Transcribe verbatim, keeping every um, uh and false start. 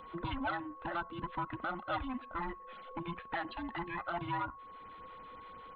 Day one, therapy to focus on audience growth and expansion of your audience.